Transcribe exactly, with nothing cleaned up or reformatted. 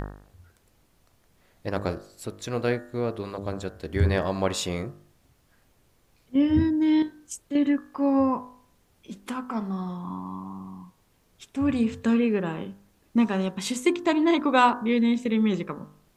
え、なんかそっちの大学はどんな感じだった？留年あんまりしん？留年してる子いたかな？一人二人ぐらい。なんかね、やっぱ出席足りない子が留年してるイメージかも。